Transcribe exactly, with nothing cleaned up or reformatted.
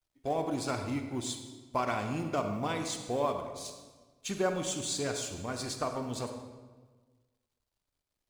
pobres a ricos para ainda mais pobres. Tivemos sucesso, mas estávamos a